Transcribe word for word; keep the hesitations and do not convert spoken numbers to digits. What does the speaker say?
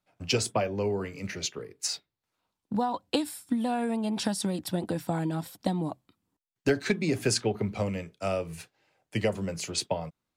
just by lowering interest rates. Well, if lowering interest rates won't go far enough, then what? There could be a fiscal component of the government's response.